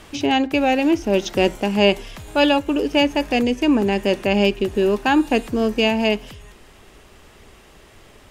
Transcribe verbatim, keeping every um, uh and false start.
निशान के बारे में सर्च करता है और लॉकवुड उसे ऐसा करने से मना करता है क्योंकि वो काम खत्म हो गया है।